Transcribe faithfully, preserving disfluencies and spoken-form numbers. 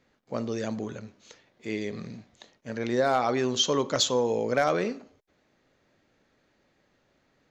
cuando deambulan. Eh, en realidad ha habido un solo caso grave